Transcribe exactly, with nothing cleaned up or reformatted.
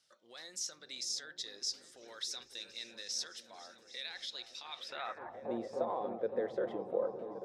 When somebody searches for something in this search bar, it actually pops up the song that they're searching for.